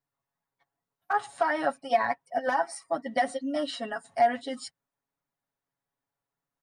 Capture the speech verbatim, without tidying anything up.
Part five of the Act allows for the designation of heritage